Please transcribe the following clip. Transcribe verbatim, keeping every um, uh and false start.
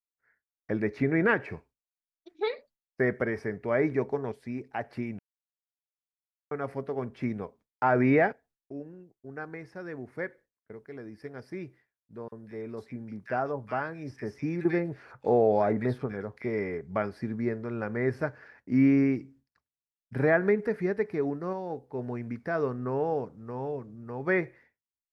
el de Chino y Nacho, Ujú. se presentó ahí. Yo conocí a Chino, una foto con Chino. Había un, una mesa de buffet, creo que le dicen así, donde los invitados van y se sirven, o hay mesoneros que van sirviendo en la mesa. Y realmente fíjate que uno como invitado no, no, no ve